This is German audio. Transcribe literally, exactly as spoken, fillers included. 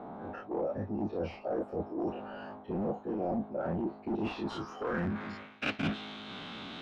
Nur ein dieser Schreibverbot, den noch Gelangten eigentlich Gedichte zu freuen.